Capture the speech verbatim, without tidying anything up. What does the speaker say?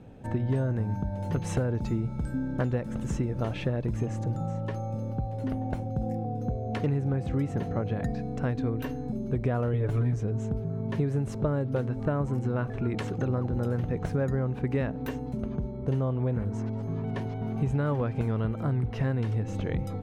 the yearning, absurdity, and ecstasy of our shared existence. In his most recent project, titled The Gallery of Losers, he was inspired by the thousands of athletes at the London Olympics who everyone forgets, the non-winners. He's now working on an uncanny history